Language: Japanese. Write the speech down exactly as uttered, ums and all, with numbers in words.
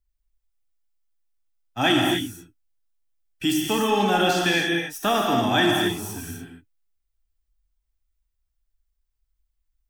合図。ピストルを鳴らしてスタートの合図をする。